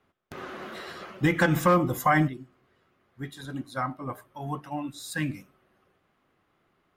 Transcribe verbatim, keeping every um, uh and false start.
They confirm the finding, which is an example of overtone singing.